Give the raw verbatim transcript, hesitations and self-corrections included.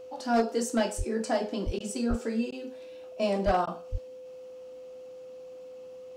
I hope this makes ear taping easier for you. And uh,